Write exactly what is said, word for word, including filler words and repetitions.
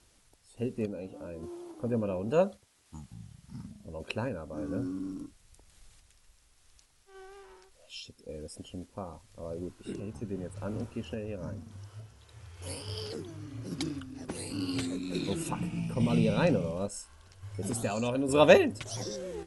Was fällt denen eigentlich ein? Kommt ihr mal da runter? Aber noch ein kleiner Ball, ne? Shit, ey, das sind schon ein paar. Aber gut, ich hältse den jetzt an und gehe schnell hier rein. Oh fuck, kommen alle hier rein, oder was? Jetzt ist der auch noch in unserer Welt.